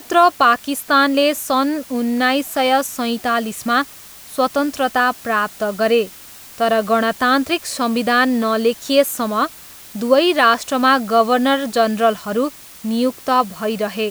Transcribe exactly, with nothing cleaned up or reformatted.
मात्र पाकिस्तानले सन् उन्नाइस सय सैँतालिसमा स्वतन्त्रता प्राप्त गरे, तर गणतान्त्रिक संविधान नलेखिएसम्म दुवै राष्ट्रमा गभर्नर जनरलहरू नियुक्त भइरहे।